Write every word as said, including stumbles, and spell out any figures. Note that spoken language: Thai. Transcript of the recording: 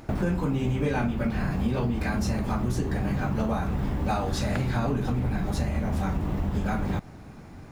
เพื่อนคนนี้นี่เวลามีปัญหานี้เรามีการแชร์ความรู้สึกกันนะครับระหว่างเราแชร์ให้เขาหรือเขามีปัญหาเขาแชร์ให้เราฟังมีบ้างไหมครับ